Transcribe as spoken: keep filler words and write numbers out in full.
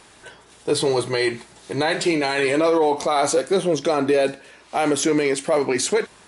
This one was made in nineteen ninety, another old classic. This one's gone dead. I'm assuming it's probably switched.